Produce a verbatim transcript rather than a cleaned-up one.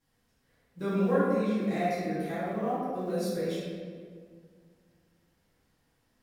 The more of these you add to your catalog, the less space